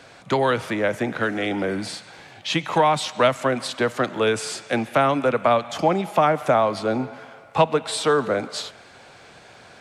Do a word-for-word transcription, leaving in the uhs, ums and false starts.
Dorothy, I think her name is, she cross-referenced different lists and found that about twenty-five thousand public servants